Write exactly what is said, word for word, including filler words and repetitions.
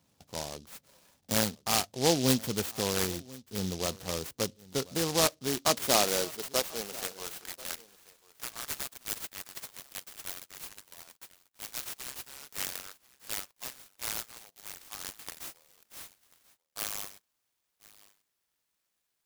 frogs. And uh, we'll link to the story in the web post. But the, the, the upshot is, especially in the Saint Louis region,